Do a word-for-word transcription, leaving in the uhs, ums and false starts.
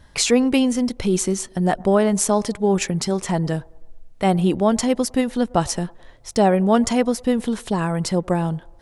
String beans into pieces and let boil in salted water until tender. Then heat one tablespoonful of butter, stir in one tablespoonful of flour until brown.